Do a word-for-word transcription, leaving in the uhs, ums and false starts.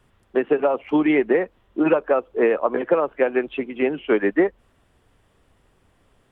Mesela Suriye'de Irak e, Amerikan askerlerini çekeceğini söyledi.